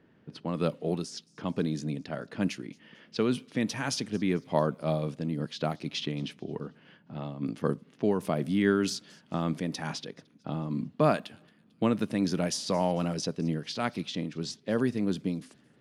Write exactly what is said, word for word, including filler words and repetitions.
It's one of the oldest companies in the entire country. So it was fantastic to be a part of the New York Stock Exchange for um, for four or five years. Um, fantastic. Um, but one of the things that I saw when I was at the New York Stock Exchange was everything was being